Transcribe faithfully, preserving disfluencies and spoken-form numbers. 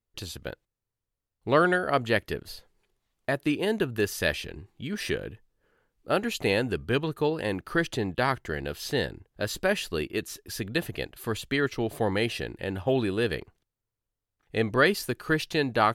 Participant. Learner objectives. At the end of this session, you should understand the biblical and Christian doctrine of sin, especially its significance for spiritual formation and holy living. Embrace the Christian doctrine